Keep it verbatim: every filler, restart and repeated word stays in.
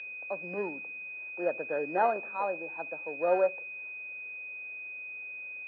of mood. We have the very melancholy, we have the heroic.